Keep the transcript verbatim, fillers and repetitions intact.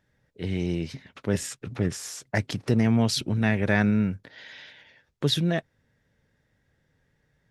Eh, pues, pues aquí tenemos una gran, pues una,